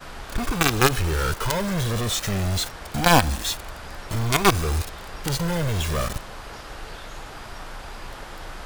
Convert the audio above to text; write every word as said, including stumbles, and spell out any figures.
People who live here call these little streams Nuns, and one of them is Nanny's Run.